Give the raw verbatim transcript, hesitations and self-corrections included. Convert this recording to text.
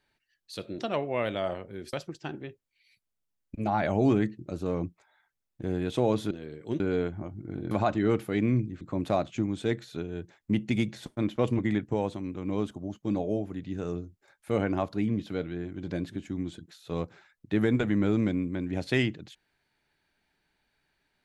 sådan over eller øh, spørgsmålstegn ved? Nej, overhovedet ikke. Altså, øh, jeg så også, øh, øh, hvad har de øvrigt for inden i kommentar til tyve mod seks? Øh, mit, det gik, sådan et spørgsmål gik lidt på os, om der var noget, der skulle bruges på Norge, fordi de havde førhen haft rimelig svært ved, ved det danske tyve mod seks. Så det venter vi med, men, men vi har set, at